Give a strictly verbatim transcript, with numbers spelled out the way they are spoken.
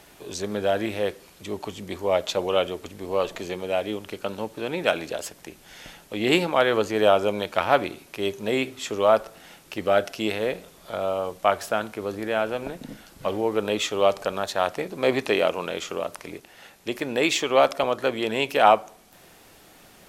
जिम्मेदारी है, जो कुछ भी हुआ अच्छा बुरा जो कुछ भी हुआ उसकी ज़िम्मेदारी उनके कंधों पे तो नहीं डाली जा सकती। और यही हमारे वज़ीर आज़म ने कहा भी कि एक नई शुरुआत की बात की है पाकिस्तान के वज़ीर आज़म ने, और वो अगर नई शुरुआत करना चाहते हैं तो मैं भी तैयार हूँ नई शुरुआत के लिए। लेकिन नई शुरुआत का मतलब ये नहीं कि आप